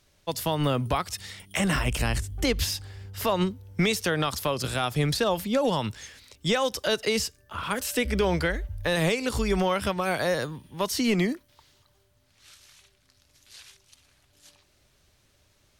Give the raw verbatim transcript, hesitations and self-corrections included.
wat van uh, bakt. En hij krijgt tips van mister Nachtfotograaf himself, Johan. Jelt, het is hartstikke donker. Een hele goede morgen, maar uh, wat zie je nu?